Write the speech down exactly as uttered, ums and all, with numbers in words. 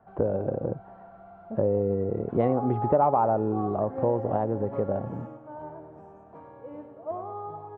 يعني مش بتلعب على الالفاظ او حاجه زي كده.